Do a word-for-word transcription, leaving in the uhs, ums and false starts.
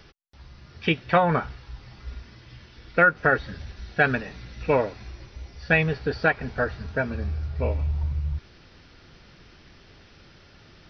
Chitona. Third person, feminine, plural. Same as the second person, feminine, plural.